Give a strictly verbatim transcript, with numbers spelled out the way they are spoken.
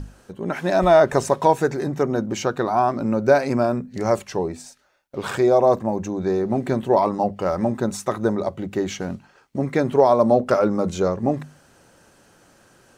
ونحن أنا كثقافة الإنترنت بشكل عام إنه دائما you have choice، الخيارات موجودة. ممكن تروح على الموقع، ممكن تستخدم الابليكيشن، ممكن تروح على موقع المتجر، ممكن